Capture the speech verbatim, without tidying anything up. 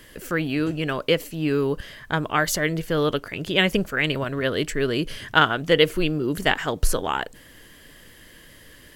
for you, you know, if you um, are starting to feel a little cranky, and I think for anyone really, truly, um, that if we move, that helps a lot.